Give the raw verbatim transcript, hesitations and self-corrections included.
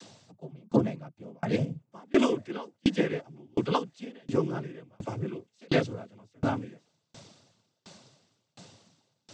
ကိုမင်းကိုနိုင်ကပြောပါတယ်ဘာဖြစ်လို့ဒီလောက်ကြီးကျယ်တဲ့အမှုကိုဒီလောက်ကျယ်တဲ့ရုံးကားလေးတွေမှာဘာဖြစ်လို့စစ်လဲဆိုတာကျွန်တော်စဉ်းစားမိတယ်